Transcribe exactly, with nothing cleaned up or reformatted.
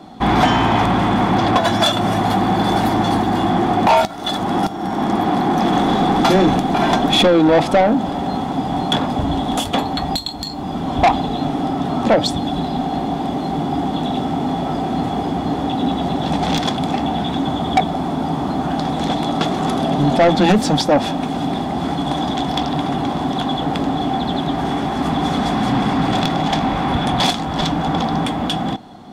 Okay, showing off time. Ah, troost. Time to hit some stuff.